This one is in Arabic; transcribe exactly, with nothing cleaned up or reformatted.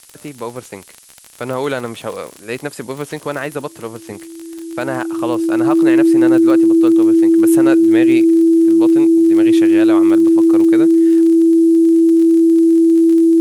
باوفر سينك، فانا هقول انا مش هق... لقيت نفسي باوفر سينك وانا عايز ابطل اوفر سينك، فانا ه... خلاص انا هقنع نفسي ان انا دلوقتي بطلت اوفر سينك، بس انا دماغي في الباطن دماغي شغاله وعمال بفكر وكده.